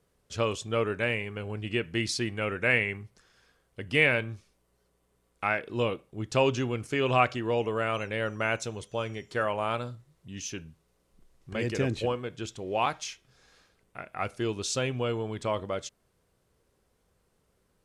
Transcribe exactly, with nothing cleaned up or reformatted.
hosts Notre Dame, and when you get B C Notre Dame, again, I look, we told you when field hockey rolled around and Aaron Matson was playing at Carolina, you should make an appointment just to watch. I, I feel the same way when we talk about